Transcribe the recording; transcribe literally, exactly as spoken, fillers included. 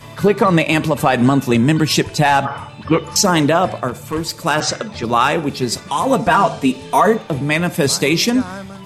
Click on the Amplified Monthly Membership tab. Get signed up. Our first class of July, which is all about the art of manifestation.